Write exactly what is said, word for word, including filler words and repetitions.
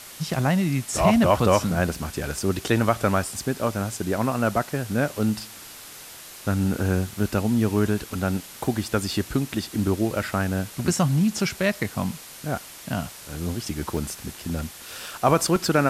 Nicht alleine die Zähne doch, putzen. Doch, doch, nein, das macht die alles so. Die Kleine wacht dann meistens mit auf, dann hast du die auch noch an der Backe, ne? Und dann äh, wird da rumgerödelt und dann gucke ich, dass ich hier pünktlich im Büro erscheine. Du bist noch nie zu spät gekommen. Ja, ja. Also eine richtige Kunst mit Kindern. Aber zurück zu deiner